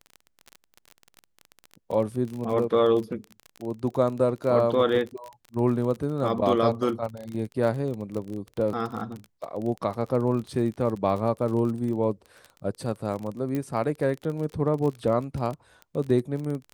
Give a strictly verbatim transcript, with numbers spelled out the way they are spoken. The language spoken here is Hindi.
और फिर और मतलब तो और उस वो दुकानदार का और तो और मतलब एक जो रोल निभाते थे ना, अब्दुल बाघा अब्दुल। काका ने, ये क्या है मतलब उसका, हाँ हाँ हाँ। वो काका का रोल सही था और बाघा का रोल भी बहुत अच्छा था। मतलब ये सारे कैरेक्टर में थोड़ा बहुत जान था और देखने में